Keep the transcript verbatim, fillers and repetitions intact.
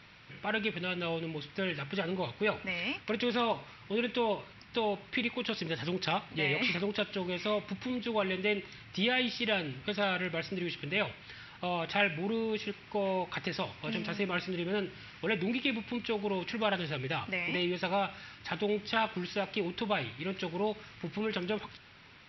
빠르게 변화 나오는 모습들 나쁘지 않은 것 같고요. 네. 그쪽에서 오늘은 또, 또 필이 꽂혔습니다. 자동차. 네. 예, 역시 자동차 쪽에서 부품주 관련된 디아이씨라는 회사를 말씀드리고 싶은데요. 어, 잘 모르실 것 같아서 어, 좀 네. 자세히 말씀드리면 원래 농기계 부품 쪽으로 출발하는 회사입니다. 네. 근데 이 회사가 자동차, 굴삭기, 오토바이 이런 쪽으로 부품을 점점 확